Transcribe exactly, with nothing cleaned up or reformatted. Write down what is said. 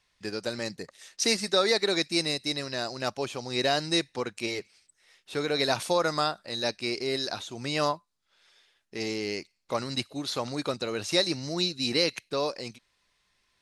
de totalmente. Sí, sí, todavía creo que tiene, tiene una- un apoyo muy grande porque yo creo que la forma en la que él asumió eh, con un discurso muy controversial y muy directo, e